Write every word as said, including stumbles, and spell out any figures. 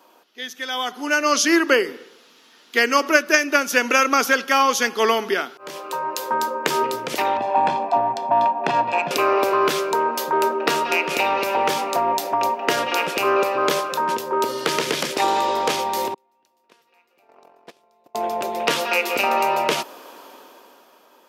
que es que la vacuna no sirve, que no pretendan sembrar más el caos en Colombia.